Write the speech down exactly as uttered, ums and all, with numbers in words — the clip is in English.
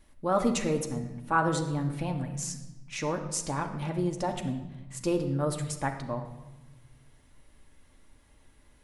Wealthy tradesmen, fathers of young families, short, stout, and heavy as Dutchmen, stayed in most respectable.